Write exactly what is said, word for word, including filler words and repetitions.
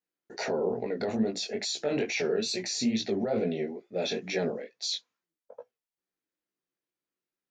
occur when a government's expenditures exceed the revenue that it generates.